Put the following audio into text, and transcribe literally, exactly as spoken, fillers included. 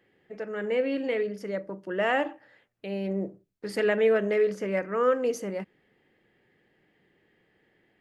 En torno a Neville, Neville sería popular, en, pues el amigo de Neville sería Ron y sería